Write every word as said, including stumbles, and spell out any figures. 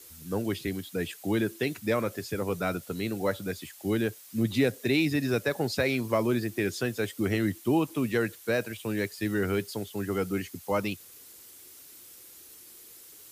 não gostei muito da escolha. Tank Dell na terceira rodada também, não gosto dessa escolha. No dia três, eles até conseguem valores interessantes. Acho que o Henry Toto, o Jared Patterson e o Xavier Hudson são jogadores que podem